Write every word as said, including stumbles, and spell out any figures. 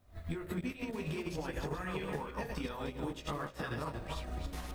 You're competing with games like Terraria or Optio, which are ten dollars.